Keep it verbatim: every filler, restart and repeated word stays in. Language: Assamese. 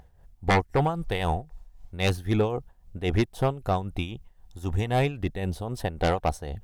বৰ্তমান তেওঁ নেচভিলৰ ডেভিডচন কাউণ্টি জুভেনাইল ডিটেনচন চেণ্টাৰত আছে।